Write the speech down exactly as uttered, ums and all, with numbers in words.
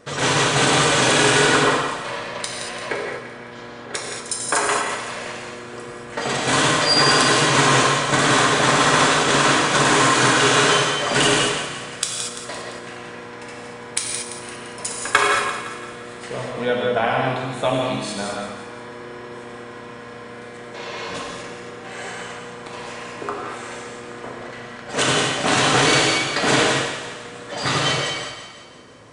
We have the bound thumb piece now.